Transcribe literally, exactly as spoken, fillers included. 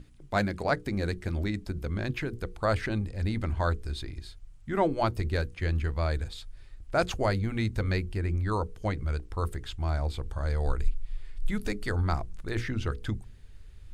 By neglecting it, it can lead to dementia, depression, and even heart disease. You don't want to get gingivitis. That's why you need to make getting your appointment at Perfect Smiles a priority. Do you think your mouth issues are too